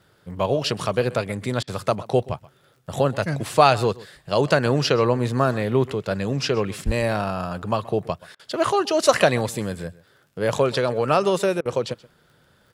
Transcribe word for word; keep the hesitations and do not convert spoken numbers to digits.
ברור שמחבר את ארגנטינה שזכתה בקופה, נכון? את התקופה הזאת. ראו את הנאום שלו לא מזמן, העלו אותו, את הנאום שלו לפני הגמר קופה. עכשיו, יכול להיות שעוד שחקנים עושים את זה. ויכול להיות שגם רונלדו עושה את זה, ויכול להיות ש...